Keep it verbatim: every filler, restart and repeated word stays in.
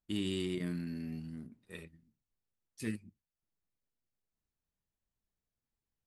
Y mm, eh, sí,